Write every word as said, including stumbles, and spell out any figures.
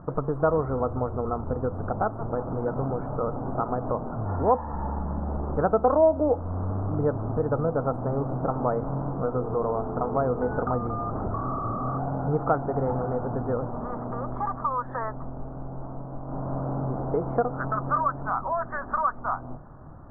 По бездорожью, возможно, нам придется кататься, поэтому я думаю, что это самое то. Оп! И на эту дорогу! Мне передо мной даже остановился трамвай. Это здорово. Трамвай умеет тормозить. Не в каждой игре они умеют это делать. Диспетчер слушает. Диспетчер? Это срочно! Очень срочно!